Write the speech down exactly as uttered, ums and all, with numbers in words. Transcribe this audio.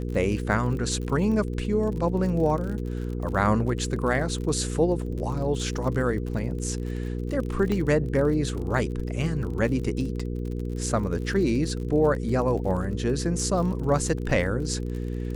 They found a spring of pure bubbling water, around which the grass was full of wild strawberry plants, their pretty red berries ripe and ready to eat. Some of the trees bore yellow oranges and some russet pears.